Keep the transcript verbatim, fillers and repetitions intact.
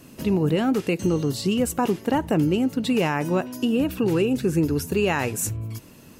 aprimorando tecnologias para o tratamento de água e efluentes industriais.